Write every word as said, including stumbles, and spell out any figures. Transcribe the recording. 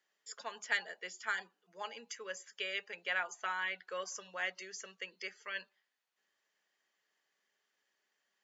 content at this time, wanting to escape and get outside, go somewhere, do something different.